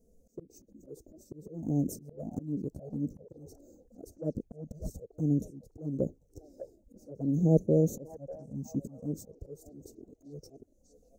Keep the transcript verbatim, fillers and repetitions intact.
Those questions or answers about any of your coding problems, that's Rabbit Boy Desktop and includes Blender. If you have any hardware or software problems, you can also post them to your trouble.